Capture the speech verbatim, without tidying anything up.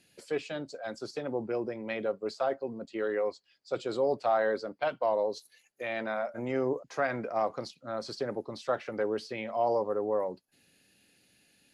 efficient and sustainable building made of recycled materials, such as old tires and P E T bottles, and a new trend of cons- uh, sustainable construction that we're seeing all over the world.